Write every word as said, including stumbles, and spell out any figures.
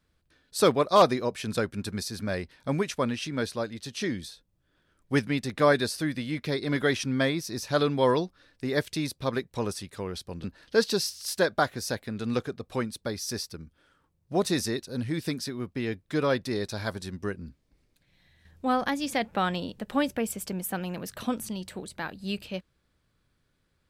So what are the options open to Missus May, and which one is she most likely to choose? With me to guide us through the U K immigration maze is Helen Worrell, the F T's public policy correspondent. Let's just step back a second and look at the points-based system. What is it, and who thinks it would be a good idea to have it in Britain? Well, as you said, Barney, the points-based system is something that was constantly talked about U K